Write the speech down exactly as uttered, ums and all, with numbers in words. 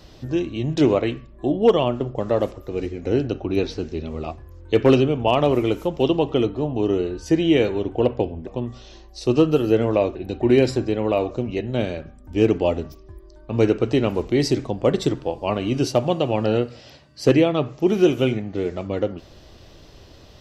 இது இன்று வரை ஒவ்வொரு ஆண்டும் கொண்டாடப்பட்டு வருகின்றது இந்த குடியரசு தின விழா. எப்பொழுதுமே மாணவர்களுக்கும் பொதுமக்களுக்கும் ஒரு சிறிய ஒரு குழப்பம் உண்டு. சுதந்திர தின விழாவுக்கும் இந்த குடியரசு தின விழாவுக்கும் என்ன வேறுபாடு? நம்ம இதை பற்றி நம்ம பேசியிருக்கோம், படிச்சிருப்போம். ஆனால் இது சம்பந்தமான சரியான புரிதல்கள் இன்று நம்மிடம்